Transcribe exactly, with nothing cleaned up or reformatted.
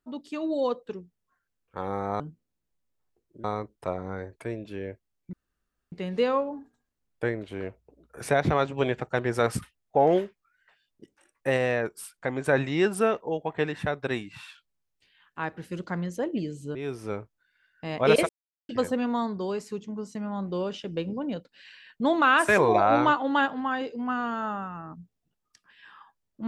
do que o outro, Ah, ah, tá, entendi, entendeu? entendi. Você acha mais bonita a camisa com é, camisa lisa ou com aquele xadrez? Ah, eu prefiro camisa lisa. Lisa? É, Olha essa esse que aqui. você me mandou, esse último que você me mandou, achei bem bonito. No Sei máximo, lá. uma, uma, uma, uma